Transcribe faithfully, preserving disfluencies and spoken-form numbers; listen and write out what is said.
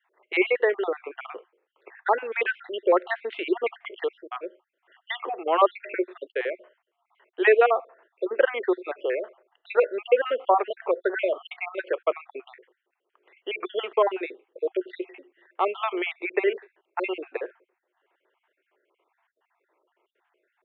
ఏ టైంలో వింటుంటారు అండ్ మీరు ఈ పాడ్కాస్ట్ నుంచి ఏం ఎక్స్పెక్ట్ చేస్తున్నారు? మీకు మోనోలాగ్ వచ్చాయా లేదా ఇంటర్వ్యూస్ వస్తున్నాయా? ఇంకేదైనా ఫార్మేట్ కొత్తగా మీకు చెప్పాలనుకుంటున్నారు? ఈ గూగుల్ ఫామ్ ని ఓపెన్ చేసి అందులో మీ డీటెయిల్స్ అండ్